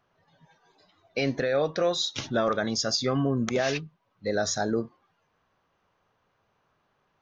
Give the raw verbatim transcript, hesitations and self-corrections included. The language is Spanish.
Entre otros, la Organización Mundial de la Salud.